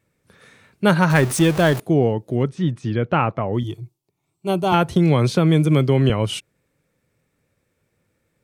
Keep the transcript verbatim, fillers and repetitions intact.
那他还接待过国际级的大导演。那大家听完上面这么多描述，